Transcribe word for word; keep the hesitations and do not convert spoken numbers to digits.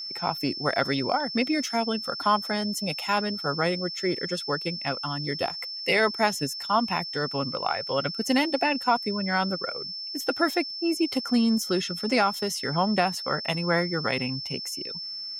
coffee wherever you are. Maybe you're traveling for a conference, in a cabin for a writing retreat, or just working out on your deck. The AeroPress is compact, durable, and reliable, and it puts an end to bad coffee when you're on the road. It's the perfect, easy-to-clean solution for the office, your home desk, or anywhere your writing takes you.